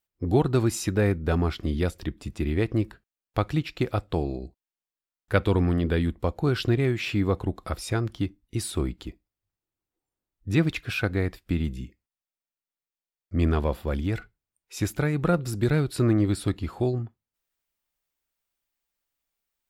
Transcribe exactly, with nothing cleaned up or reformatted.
гордо восседает домашний ястреб-тетеревятник по кличке Атолл, которому не дают покоя шныряющие вокруг овсянки и сойки. Девочка шагает впереди. Миновав вольер, сестра и брат взбираются на невысокий холм,